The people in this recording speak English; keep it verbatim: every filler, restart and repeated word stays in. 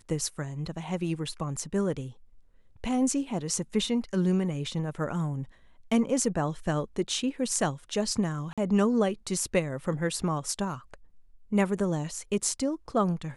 this friend of a heavy responsibility. Pansy had a sufficient illumination of her own, and Isabel felt that she herself just now had no light to spare from her small stock. Nevertheless, it still clung to